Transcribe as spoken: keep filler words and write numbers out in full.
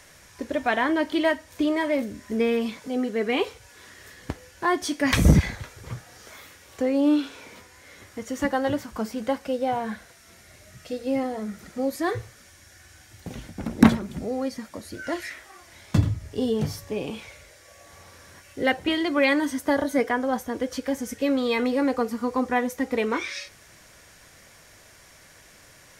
Estoy preparando aquí la tina de, de, de mi bebé. Ay, chicas. Estoy, estoy sacándole sus cositas que ella, que ella usa. El champú, esas cositas. Y este... La piel de Brianna se está resecando bastante, chicas. Así que mi amiga me aconsejó comprar esta crema.